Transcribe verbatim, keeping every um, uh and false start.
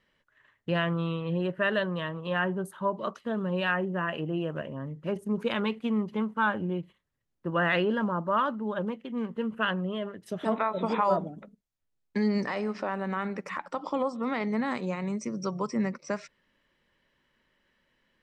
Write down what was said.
يعني هي فعلا يعني ايه، عايزة صحاب اكتر ما هي عايزة عائلية بقى. يعني تحس ان في اماكن تنفع ل- تبقى عيلة مع بعض، واماكن تنفع ان هي صحاب تنفع خارجين مع صحاب. بعض. امم ايوه فعلا عندك حق. طب خلاص، بما اننا يعني انتي بتظبطي انك تسافري